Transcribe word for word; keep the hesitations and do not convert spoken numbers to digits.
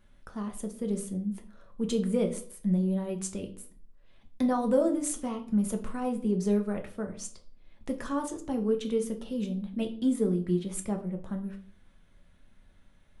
class of citizens which exists in the United States. And although this fact may surprise the observer at first, the causes by which it is occasioned may easily be discovered upon